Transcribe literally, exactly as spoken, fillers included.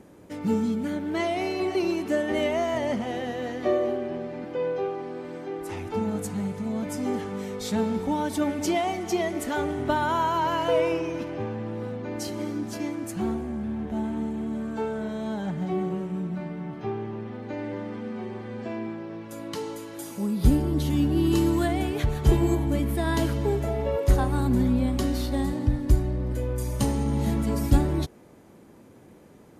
你那美丽的脸，才多才多姿，生活中渐渐苍白，渐渐苍白。我一直以为不会在乎他们眼神，